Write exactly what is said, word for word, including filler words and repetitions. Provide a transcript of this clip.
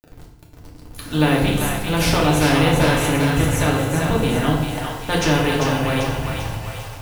Levis lasciò la serie per essere rimpiazzato a tempo pieno da Jerry Conway.